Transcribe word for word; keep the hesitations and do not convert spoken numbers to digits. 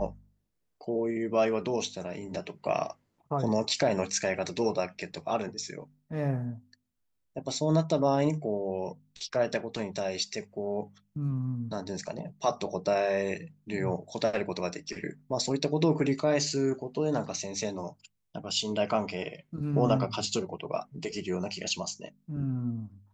あ、こういう場合はどうしたらいいんだとか、こはい。の機械の使い方どうだっけとかあるんですよ。ええ。やっぱそうなった場合に、こう、聞かれたことに対して、こう、うん。なんていうんですかね、パッと答えるうん。よう、答えることができる。まあそういったことを繰り返すことで、なんか先生の、なんか信頼関係うをなんか勝ん。ち取ることができるような気がしますね。うん